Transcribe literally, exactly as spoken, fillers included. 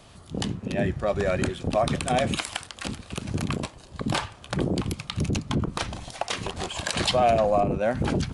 Yeah, you probably ought to use a pocket knife. Get this file out of there.